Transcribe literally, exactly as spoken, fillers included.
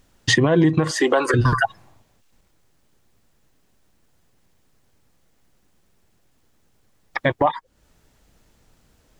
شمال لقيت نفسي بنزل لتحت. البحر.